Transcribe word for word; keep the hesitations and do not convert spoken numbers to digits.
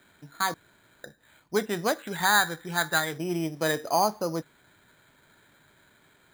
high blood pressure, which is what you have if you have diabetes, but it's also what